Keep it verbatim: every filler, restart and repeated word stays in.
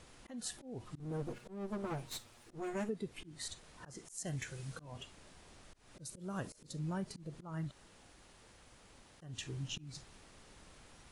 Henceforth we know that all the light, wherever diffused, has its centre in God, as the light that enlightened the blind centre in Jesus.